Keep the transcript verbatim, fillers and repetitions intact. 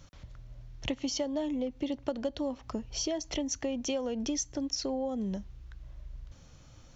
Профессиональная переподготовка. Сестринское дело дистанционно.